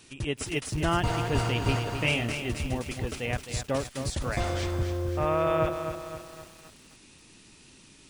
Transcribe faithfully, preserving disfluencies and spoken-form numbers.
It's it's not because they hate the fans. It's more because they have to start from scratch. Uh,